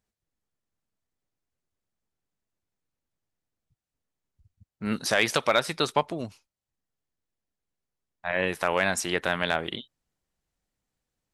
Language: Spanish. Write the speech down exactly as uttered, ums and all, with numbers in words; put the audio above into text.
Mm, ¿Se ha visto Parásitos, papu? Ah, está buena, sí, yo también me la vi.